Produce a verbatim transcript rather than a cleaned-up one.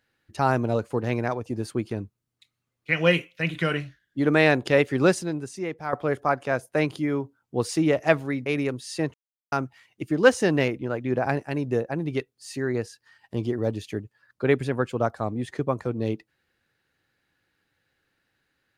time, and I look forward to hanging out with you this weekend. Can't wait. Thank you, Cody. You the man, Kay. If you're listening to the C A Power Players podcast, thank you. We'll see you every eight a.m. Central Time. If you're listening, Nate, and you're like, dude, I, I need to, I need to get serious and get registered. Go to eight percent virtual dot com. Use coupon code Nate.